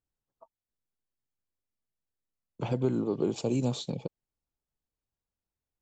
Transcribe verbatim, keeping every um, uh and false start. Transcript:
بحب ال- الفريق نفسه يعني.